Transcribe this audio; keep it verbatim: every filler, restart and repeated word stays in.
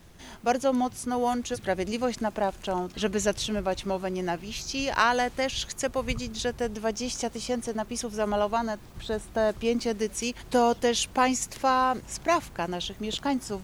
Bardzo mocno łączy sprawiedliwość naprawczą, żeby zatrzymywać mowę nienawiści, ale też chcę powiedzieć, że te dwadzieścia tysięcy napisów zamalowane przez te pięć edycji to też państwa sprawka naszych mieszkańców.